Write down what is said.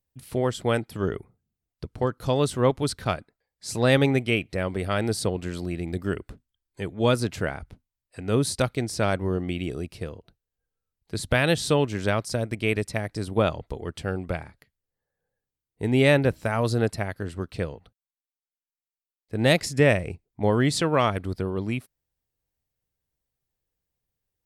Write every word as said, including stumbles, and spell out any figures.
force went through. The portcullis rope was cut, slamming the gate down behind the soldiers leading the group. It was a trap, and those stuck inside were immediately killed. The Spanish soldiers outside the gate attacked as well, but were turned back. In the end, a thousand attackers were killed. The next day, Maurice arrived with a relief